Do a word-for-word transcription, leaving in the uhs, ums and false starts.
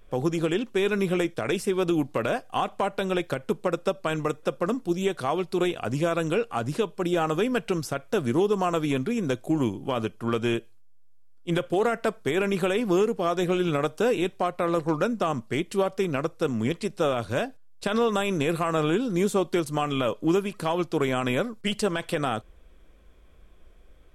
பகுதிகளில் பேரணிகளை தடை செய்வது உட்பட ஆர்ப்பாட்டங்களை கட்டுப்படுத்த பயன்படுத்தப்படும் புதிய காவல்துறை அதிகாரங்கள் அதிகப்படியானவை மற்றும் சட்ட விரோதமானவை என்று இந்த குழு வாதிட்டுள்ளது. இந்த போராட்ட பேரணிகளை வேறு பாதைகளில் நடத்த ஏற்பாட்டாளர்களுடன் தாம் பேச்சுவார்த்தை நடத்த முயற்சித்ததாக சேனல் நைன் நேர்காணலில் நியூ சவுத் வேல்ஸ் மாநில உதவி காவல்துறை ஆணையர் பீட்டர் மெக்கெனா